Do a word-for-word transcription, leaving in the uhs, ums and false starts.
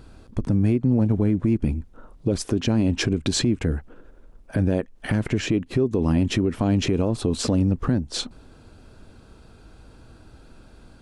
But the maiden went away weeping, lest the giant should have deceived her, and that after she had killed the lion she would find she had also slain the prince.